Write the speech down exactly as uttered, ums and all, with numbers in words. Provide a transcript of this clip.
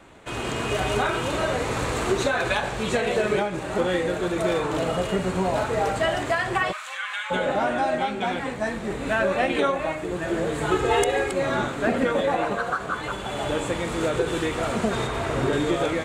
थोड़ा इधर को देखिए। चलो डन भाई। Thank you thank you thank you. दस सेकंड से ज़्यादा तो देखा।